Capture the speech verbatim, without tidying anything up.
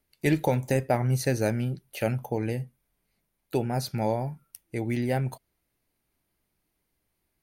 Il comptait parmi ses amis John Colet, Thomas More et William Grove.